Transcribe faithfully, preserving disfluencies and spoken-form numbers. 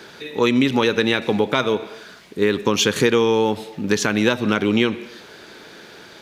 Hoy mismo ya tenía convocado el consejero de Sanidad una reunión